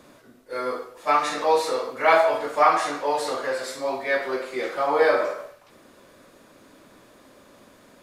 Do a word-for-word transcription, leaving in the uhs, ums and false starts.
uh, function also, graph of the function also has a small gap like here. However,